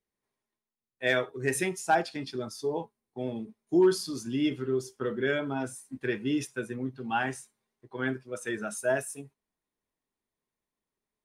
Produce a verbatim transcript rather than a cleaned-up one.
É o recente site que a gente lançou, com cursos, livros, programas, entrevistas e muito mais. Recomendo que vocês acessem.